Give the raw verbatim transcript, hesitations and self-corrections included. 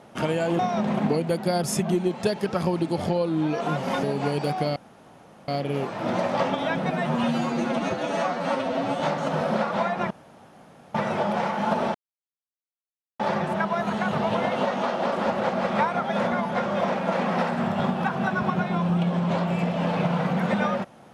xale yaa ngi Boy Dakar siggi ni tekk taxaw di ko xool Boy Dakar